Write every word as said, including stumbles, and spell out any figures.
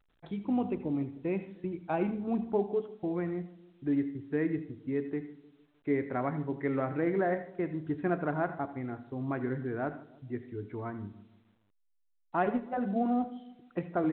aquí, como te comenté, sí, hay muy pocos jóvenes de dieciséis, diecisiete que trabajen, porque la regla es que empiecen a trabajar apenas son mayores de edad, dieciocho años. Hay algunos establecimientos